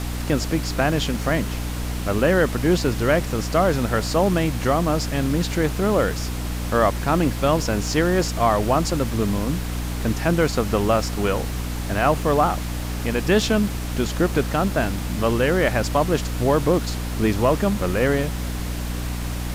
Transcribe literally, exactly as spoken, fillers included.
He can speak Spanish and French. Valeria produces, directs, and stars in her soulmate dramas and mystery thrillers. Her upcoming films and series are Once on a Blue Moon, Contenders of the Lust Will, and Hell for Love. In addition to scripted content, Valeria has published four books. Please welcome Valeria